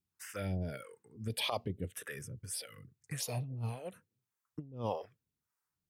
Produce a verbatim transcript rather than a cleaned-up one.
the the topic of today's episode. Is that allowed? No.